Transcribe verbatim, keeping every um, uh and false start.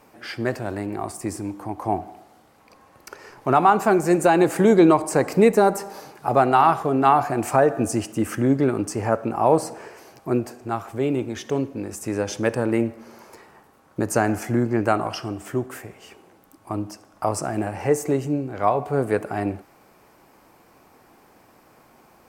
Schmetterling aus diesem Kokon. Und am Anfang sind seine Flügel noch zerknittert, aber nach und nach entfalten sich die Flügel und sie härten aus. Und nach wenigen Stunden ist dieser Schmetterling mit seinen Flügeln dann auch schon flugfähig. Und aus einer hässlichen Raupe wird ein